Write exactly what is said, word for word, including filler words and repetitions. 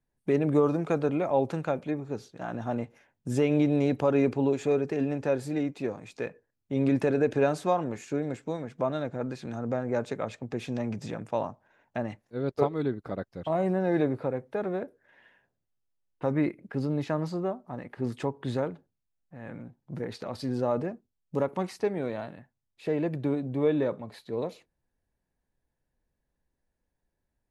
Benim gördüğüm kadarıyla altın kalpli bir kız. Yani hani zenginliği, parayı, pulu, şöhreti elinin tersiyle itiyor. İşte İngiltere'de prens varmış, şuymuş, buymuş. Bana ne kardeşim? Hani ben gerçek aşkın peşinden gideceğim falan. Yani Evet, ö- tam öyle bir karakter. aynen öyle bir karakter ve tabii kızın nişanlısı da hani kız çok güzel em, ve işte asilzade bırakmak istemiyor yani. Şeyle bir dü düello yapmak istiyorlar.